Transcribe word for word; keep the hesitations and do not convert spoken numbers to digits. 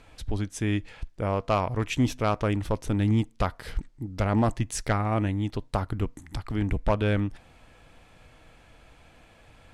dispozici. Ta roční ztráta inflace není tak dramatická, není to tak do, takovým dopadem.